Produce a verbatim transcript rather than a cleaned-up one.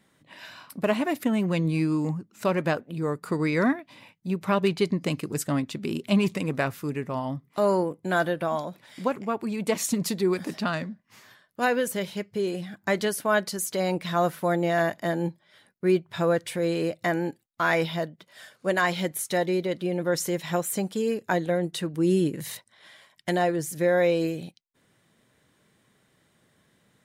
But I have a feeling when you thought about your career, you probably didn't think it was going to be anything about food at all. Oh, not at all. What what were you destined to do at the time? Well, I was a hippie. I just wanted to stay in California and read poetry. And I had, when I had studied at University of Helsinki, I learned to weave. And I was very